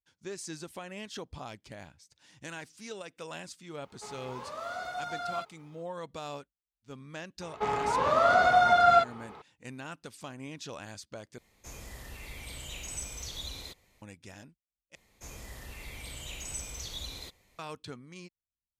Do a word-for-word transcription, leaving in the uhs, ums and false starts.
This is a financial podcast, and I feel like the last few episodes, I've been talking more about the mental aspect of retirement and not the financial aspect. And again, about to meet